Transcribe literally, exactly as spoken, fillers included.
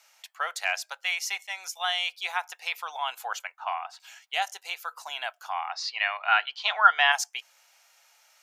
to protest, but they say things like you have to pay for law enforcement costs, you have to pay for cleanup costs, you know, uh, you can't wear a mask because